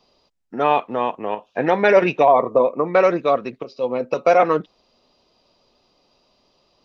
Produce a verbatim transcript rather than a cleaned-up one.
No, no, no, e non me lo ricordo, non me lo ricordo in questo momento, però non